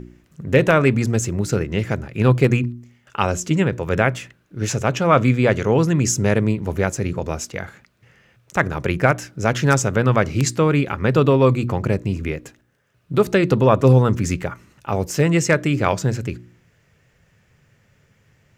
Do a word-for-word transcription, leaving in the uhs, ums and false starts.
Detaily by sme si museli nechať na inokedy, ale stihneme povedať, že sa začala vyvíjať rôznymi smermi vo viacerých oblastiach. Tak napríklad začína sa venovať histórii a metodológii konkrétnych vied. Dovtedy to bola dlho len fyzika, ale od sedemdesiatych a osemdesiatych